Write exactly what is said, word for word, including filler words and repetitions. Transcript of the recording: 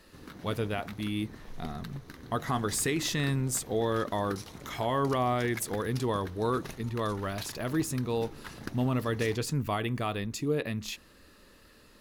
whether that be um, our conversations or our car rides or into our work, into our rest, every single moment of our day, just inviting God into it and ch-